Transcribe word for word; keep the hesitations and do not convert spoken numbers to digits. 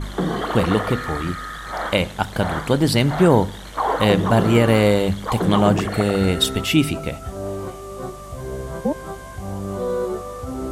quello che poi è accaduto. Ad esempio eh, barriere tecnologiche specifiche.